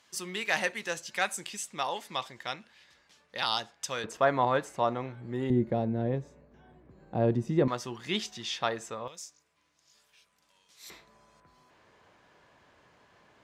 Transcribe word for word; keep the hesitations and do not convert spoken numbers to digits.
so mega happy, dass ich die ganzen Kisten mal aufmachen kann. Ja, toll. Zweimal Holztarnung, mega nice. Also die sieht ja mal so richtig scheiße aus.